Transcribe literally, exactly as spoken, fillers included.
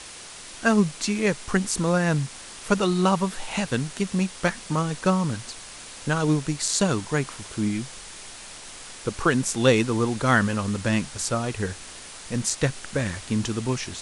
"Oh dear Prince Milan, for the love of heaven give me back my garment, and I will be so grateful to you." The prince laid the little garment on the bank beside her, and stepped back into the bushes.